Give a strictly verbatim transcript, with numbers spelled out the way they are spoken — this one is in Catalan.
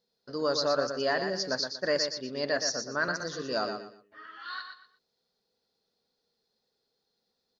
dues hores diàries les tres primeres setmanes de juliol.